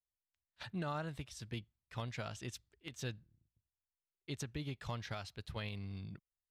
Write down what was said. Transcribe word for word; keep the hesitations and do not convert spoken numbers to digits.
No, I don't think it's a big contrast. It's it's a it's a bigger contrast between